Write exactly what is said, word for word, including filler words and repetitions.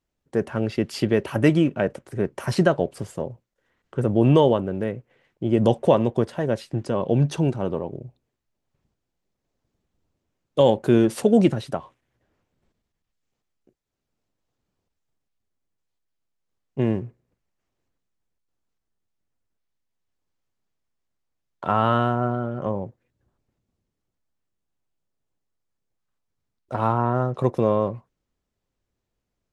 그때 당시에 집에 다대기, 아니, 그 다시다가 없었어. 그래서 못 넣어봤는데, 이게 넣고 안 넣고의 차이가 진짜 엄청 다르더라고. 어, 그 소고기 다시다. 응. 아, 어. 아, 그렇구나.